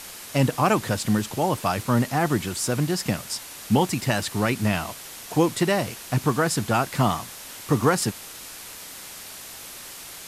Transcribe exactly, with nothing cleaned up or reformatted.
And Auto customers qualify for an average of seven discounts. Multitask right now. Quote today at Progressive dot com. Progressive.